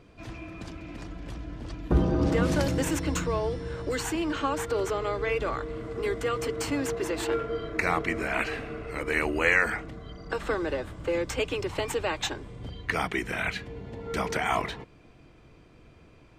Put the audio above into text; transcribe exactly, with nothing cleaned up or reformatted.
Delta, this is Control. We're seeing hostiles on our radar, near Delta two's position. Copy that. Are they aware? Affirmative. They're taking defensive action. Copy that. Delta out.